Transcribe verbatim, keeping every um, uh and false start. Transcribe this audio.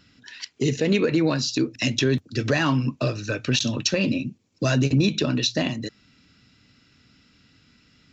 If anybody wants to enter the realm of uh, personal training, well, they need to understand that